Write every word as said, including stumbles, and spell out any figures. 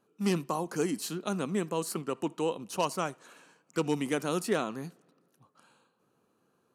面包可以吃，啊，那面包剩的不多，哇塞，都无物件通吃呢。